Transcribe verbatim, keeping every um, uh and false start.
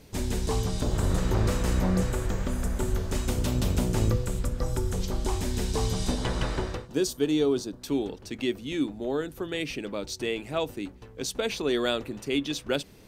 This video is a tool to give you more information about staying healthy, especially around contagious respiratory